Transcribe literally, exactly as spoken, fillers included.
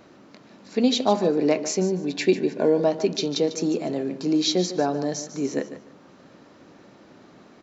Finish off your relaxing retreat with aromatic ginger tea and a delicious wellness dessert.